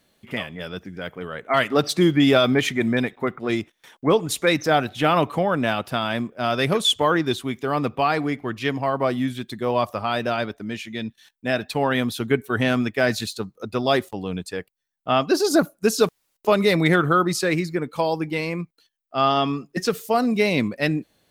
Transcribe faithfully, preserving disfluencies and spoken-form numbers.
You can. Yeah, that's exactly right. All right, let's do the uh, Michigan Minute quickly. Wilton Spate's out. It's John O'Korn now time. Uh, they host Sparty this week. They're on the bye week where Jim Harbaugh used it to go off the high dive at the Michigan Natatorium. So good for him. The guy's just a, a delightful lunatic. Um, this is a this is a fun game. We heard Herbie say he's going to call the game. Um, it's a fun game. And